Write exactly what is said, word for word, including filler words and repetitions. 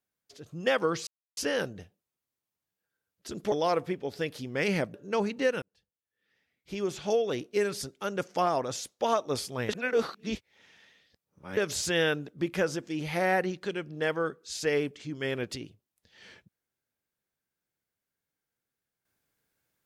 never sinned. It's important. A lot of people think he may have. No, he didn't. He was holy, innocent, undefiled, a spotless lamb. He might have sinned because if he had, he could have never saved humanity.